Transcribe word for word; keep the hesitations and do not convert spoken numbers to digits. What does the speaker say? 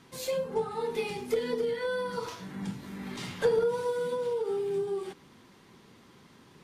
She wanted to do. Ooh.